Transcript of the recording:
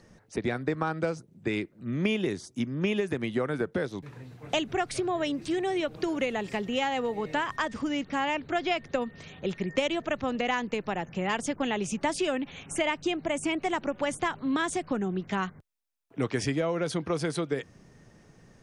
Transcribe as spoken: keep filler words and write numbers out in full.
Serían demandas de miles y miles de millones de pesos. El próximo veintiuno de octubre, la Alcaldía de Bogotá adjudicará el proyecto. El criterio preponderante para quedarse con la licitación será quien presente la propuesta más económica. Lo que sigue ahora es un proceso de